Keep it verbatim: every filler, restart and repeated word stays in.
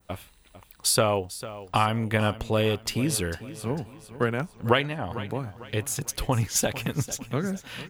So, so I'm gonna play a teaser. Oh, right now? Right now. Oh boy. It's it's twenty seconds. Okay.